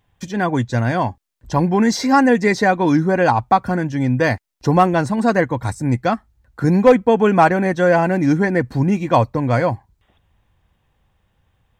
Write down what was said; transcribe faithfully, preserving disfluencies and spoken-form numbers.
추진하고 있잖아요. 정부는 시한을 제시하고 의회를 압박하는 중인데 조만간 성사될 것 같습니까? 근거 입법을 마련해줘야 하는 의회 내 분위기가 어떤가요?